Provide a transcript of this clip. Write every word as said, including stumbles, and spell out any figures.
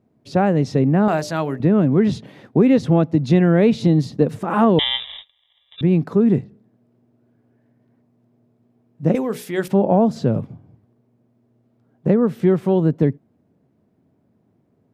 side, they say, no, that's not what we're doing. We're just, we just want the generations that follow to be included. They were fearful also. They were fearful that their